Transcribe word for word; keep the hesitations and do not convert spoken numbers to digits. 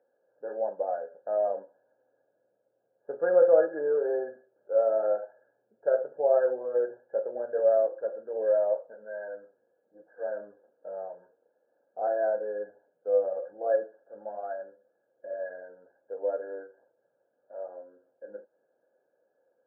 they're warm buys. Um, so pretty much all you do is uh, cut the plywood, cut the window out, cut the door out, and then you trim. Um, I added the lights to mine and the letters um, and the